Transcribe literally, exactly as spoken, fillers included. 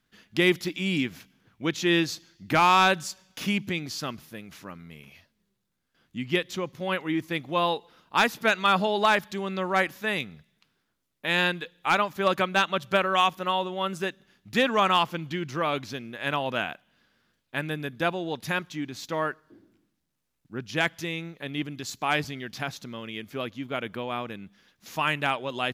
gave to Eve, which is God's keeping something from me. You get to a point where you think, well, I spent my whole life doing the right thing, and I don't feel like I'm that much better off than all the ones that did run off and do drugs and, and all that. And then the devil will tempt you to start rejecting and even despising your testimony and feel like you've got to go out and find out what life